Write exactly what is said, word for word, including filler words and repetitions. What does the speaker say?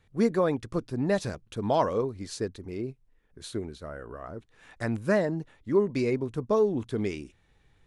"We're going to put the net up tomorrow," he said to me, as soon as I arrived, "and then you'll be able to bowl to me."